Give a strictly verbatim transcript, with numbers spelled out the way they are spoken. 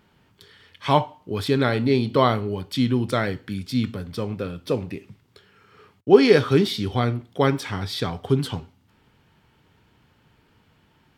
好，我先来念一段我记录在笔记本中的重点。我也很喜欢观察小昆虫。